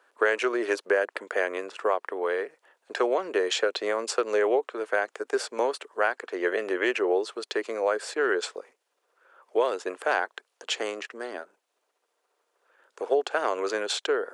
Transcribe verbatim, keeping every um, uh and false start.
Gradually his bad companions dropped away, until one day Chatillon suddenly awoke to the fact that this most rackety of individuals was taking life seriously, was, in fact, a changed man. The whole town was in a stir.